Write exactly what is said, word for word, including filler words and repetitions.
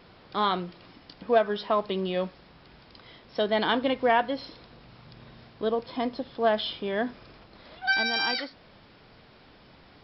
um, whoever's helping you. So then I'm going to grab this little tent of flesh here, and then I just